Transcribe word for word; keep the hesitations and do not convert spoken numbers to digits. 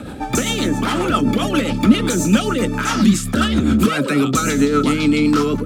Bands, roll up, roll it. Niggas know that I be stunting. One thing about it is, you ain't even know it.